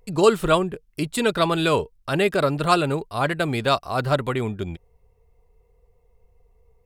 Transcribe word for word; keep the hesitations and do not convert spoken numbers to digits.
ఈ golf round, ఇచ్చిన క్రమంలో అనేక రంధ్రాలను ఆడటం మీద ఆధారపడి ఉంటుంది.